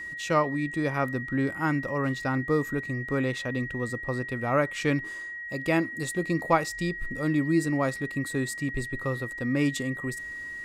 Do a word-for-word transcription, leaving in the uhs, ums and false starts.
chart, we do have the blue and the orange line both looking bullish, heading towards a positive direction. Again, it's looking quite steep. The only reason why it's looking so steep is because of the major increase